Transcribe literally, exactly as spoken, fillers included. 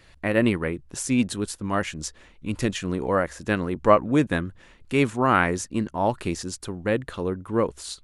At any rate, the seeds which the Martians, intentionally or accidentally, brought with them gave rise, in all cases, to red-colored growths.